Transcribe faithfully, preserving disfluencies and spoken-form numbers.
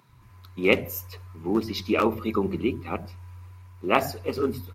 Jetzt, wo sich die Aufregung gelegt hat, lass es uns